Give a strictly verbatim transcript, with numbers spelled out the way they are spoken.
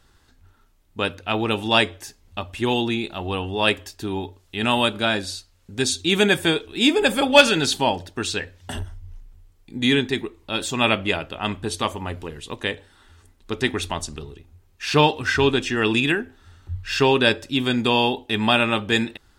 But I would have liked a Pioli. I would have liked to, you know what, guys? This even if it, even if it wasn't his fault per se, you didn't take. Uh, sono arrabbiato. I'm pissed off at my players. Okay, but take responsibility. Show show that you're a leader. Show that even though it might not have been